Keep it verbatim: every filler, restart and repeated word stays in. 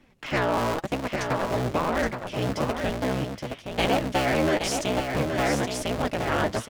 how how Bard came to the kingdom, and it very much seemed, very much seemed like a nod to